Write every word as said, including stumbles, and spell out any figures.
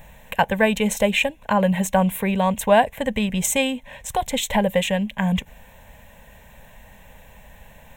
At the radio station, Alan has done freelance work for the B B C, Scottish Television and